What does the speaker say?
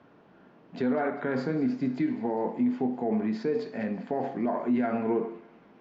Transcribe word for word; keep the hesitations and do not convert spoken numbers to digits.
Gerald Crescent, Institute for Infocomm Research, and Fourth Lok Yang Road.